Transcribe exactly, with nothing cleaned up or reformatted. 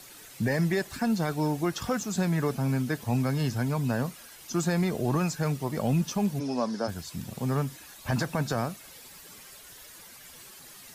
냄비에 탄 자국을 철수세미로 닦는데 건강에 이상이 없나요? 수세미 옳은 사용법이 엄청 궁금합니다 하셨습니다. 오늘은 반짝반짝